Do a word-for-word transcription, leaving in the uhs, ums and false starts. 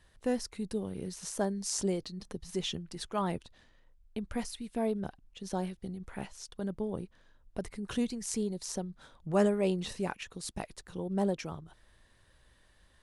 First coup d'oeil as the sun slid into the position described impressed me very much as I have been impressed when a boy by the concluding scene of some well-arranged theatrical spectacle or melodrama.